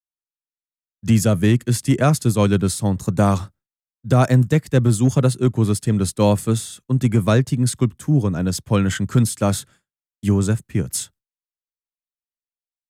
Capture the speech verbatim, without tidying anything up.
Dieser Weg ist die erste Säule des Centre d'Art. Da entdeckt der Besucher das Ökosystem des Dorfes und die gewaltigen Skulpturen eines polnischen Künstlers, Józef Pirc.